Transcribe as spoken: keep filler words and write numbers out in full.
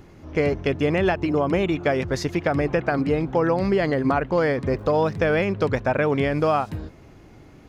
que, que tiene Latinoamérica y específicamente también Colombia en el marco de, de todo este evento que está reuniendo a